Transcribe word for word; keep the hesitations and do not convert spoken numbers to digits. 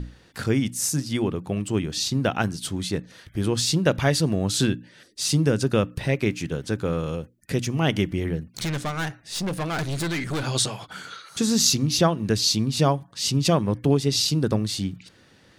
可以刺激我的工作有新的案子出现，比如说新的拍摄模式，新的这个 package 的这个可以去卖给别人，新的方案，新的方案，你真的语汇好少，就是行销，你的行销，行销有没有多一些新的东西？